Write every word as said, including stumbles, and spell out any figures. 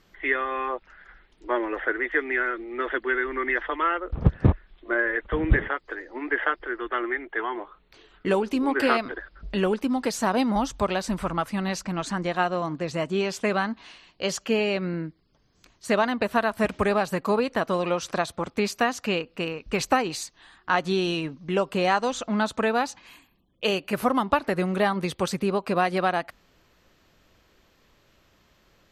Vamos, los servicios ni a, no se puede uno ni afamar. Esto es un desastre, un desastre totalmente, vamos. Lo último que lo último que sabemos, por las informaciones que nos han llegado desde allí, Esteban, es que mmm, se van a empezar a hacer pruebas de COVID a todos los transportistas que, que, que estáis allí bloqueados, unas pruebas eh, que forman parte de un gran dispositivo que va a llevar a